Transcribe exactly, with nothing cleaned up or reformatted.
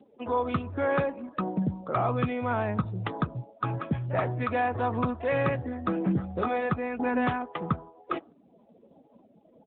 I'm going crazy, clogging in my head. That's the guys of who's getting so many things that happen.